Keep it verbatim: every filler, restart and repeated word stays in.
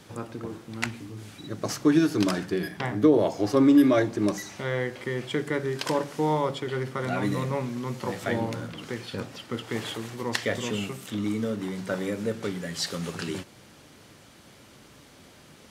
上がってくると何キロ？やっぱ少しずつ巻いて、はい、胴は細身に巻いてます。Eh, che cerca di corpo, cerca di fare non, non, non troppo spesso, spesso, grosso. Schiacci un filino, diventa verde e poi gli dai il secondo clic.